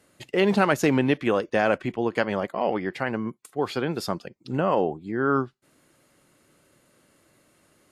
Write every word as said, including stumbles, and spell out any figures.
anytime I say manipulate data, people look at me like, oh, you're trying to force it into something. No, you're